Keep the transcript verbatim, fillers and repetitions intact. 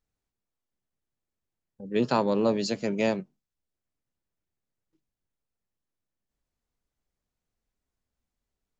بيتعب والله، بيذاكر جامد.